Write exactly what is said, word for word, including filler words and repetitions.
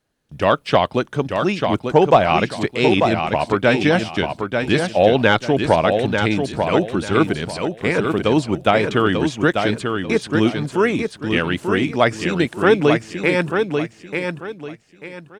Dark chocolate complete Dark chocolate with probiotics complete to aid probiotics in proper digestion. Proper digestion. This all-natural product all contains product no preservatives, no preservatives, and for those with dietary those restrictions, with it's gluten-free, it's dairy-free, glycemic-friendly, and friendly, and friendly, and friendly.